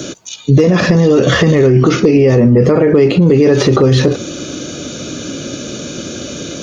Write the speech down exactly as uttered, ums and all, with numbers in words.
Dena genero ikuspegiaren betaurrekoekin begiratzeko esaten dute.